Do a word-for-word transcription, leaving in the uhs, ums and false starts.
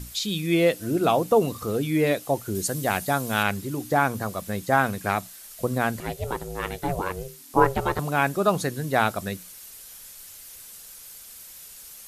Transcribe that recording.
契约หรือเหลาต้งเขยเย่ก็คือสัญญาจ้างงานที่ลูกจ้างทำกับนายจ้างนะครับคนงานไทยที่มาทำงานในไต้หวันก่อนจะมาทำงานก็ต้องเซ็นสัญญากับนาย